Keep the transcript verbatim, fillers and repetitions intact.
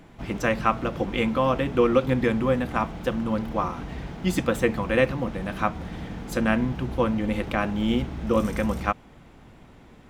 เห็นใจครับและผมเองก็ได้โดนลดเงินเดือนด้วยนะครับจำนวนกว่า ยี่สิบเปอร์เซ็นต์ ของรายได้ทั้งหมดเลยนะครับฉะนั้นทุกคนอยู่ในเหตุการณ์นี้โดนเหมือนกันหมดครับ